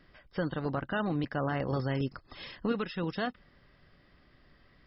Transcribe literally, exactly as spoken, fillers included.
Цэнтр выбаркаму Мікалай Лазавік. Выбарчы ўчастак